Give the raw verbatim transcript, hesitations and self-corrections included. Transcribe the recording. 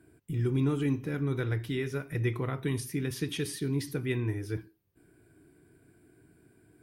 Il luminoso interno della chiesa è decorato in stile secessionista viennese.